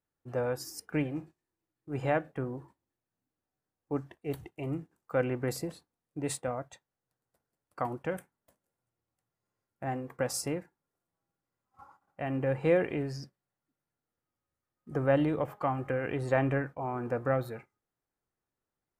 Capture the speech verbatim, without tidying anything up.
the screen, we have to put it in curly braces, this dot counter, and press save. And uh, here is the value of counter is rendered on the browser.